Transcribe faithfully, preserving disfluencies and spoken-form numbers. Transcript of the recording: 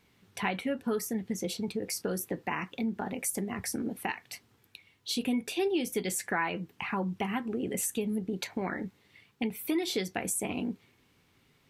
tied to a post in a position to expose the back and buttocks to maximum effect. She continues to describe how badly the skin would be torn, and finishes by saying,